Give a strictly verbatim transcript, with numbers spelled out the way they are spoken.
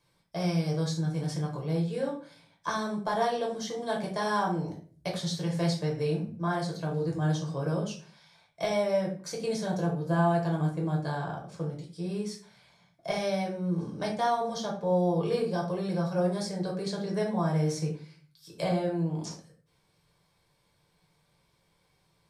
ε, εδώ στην Αθήνα σε ένα κολέγιο. Α, παράλληλα όμως ήμουν αρκετά εξωστρεφές παιδί. Μ' άρεσε το τραγούδι, μ' άρεσε ο χορός. Ε, ξεκίνησα να τραγουδάω, έκανα μαθήματα φωνητικής. Ε, μετά όμως από λίγα, πολύ λίγα χρόνια συνειδητοποίησα ότι δεν μου αρέσει. Ε,